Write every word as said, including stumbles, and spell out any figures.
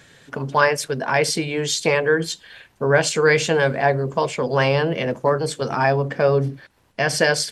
compliance with I C U standards for restoration of agricultural land in accordance with Iowa Code S S